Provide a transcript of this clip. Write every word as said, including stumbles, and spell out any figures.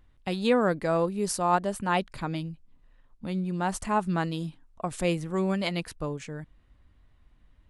A year ago you saw this night coming, when you must have money or face ruin and exposure.